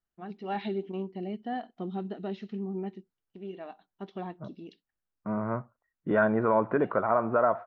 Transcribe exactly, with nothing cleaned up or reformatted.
عملت واحد اتنين تلاتة. طب هبدأ بقى أشوف المهمات الكبيرة، بقى هدخل على الكبير. اها. يعني زي ما قلت لك العالم زرع